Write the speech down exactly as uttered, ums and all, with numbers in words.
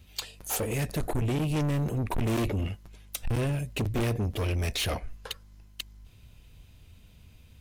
Verehrte Kolleginnen und Kollegen, Herr Gebärdendolmetscher!